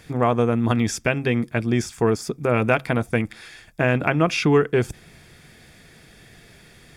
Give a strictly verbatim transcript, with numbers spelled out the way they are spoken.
rather than money spending, at least for uh, that kind of thing. And I'm not sure if